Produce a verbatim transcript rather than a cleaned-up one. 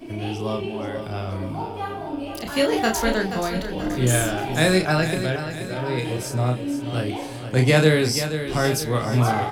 and there's a lot more. Um, I feel like that's where they're going towards. Yeah, I think I like it better. That way, it's not like like yeah, there's parts where are more